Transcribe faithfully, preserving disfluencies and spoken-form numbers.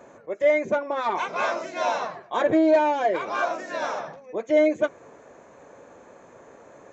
Kucing Sangma, R B I, Kucing Sang